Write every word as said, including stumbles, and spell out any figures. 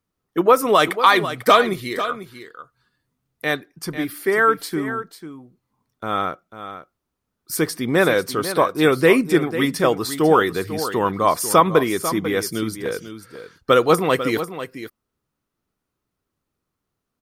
It wasn't like, it wasn't I've like, done, here. done here. And to and be fair to, be fair to uh, uh, sixty minutes, or Star, you know, they you didn't know, they retell didn't the story retell the that he stormed that he off. Stormed Somebody, off. At, Somebody C B S at News C B S did. News did. But it wasn't like but the... It wasn't like the